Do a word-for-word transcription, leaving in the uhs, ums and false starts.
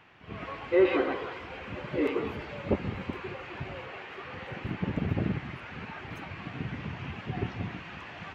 एक मिनट एक मिनट